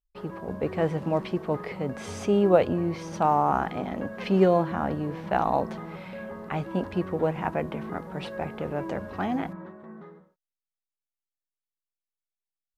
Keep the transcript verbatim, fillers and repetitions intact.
people, because if more people could see what you saw and feel how you felt, I think people would have a different perspective of their planet.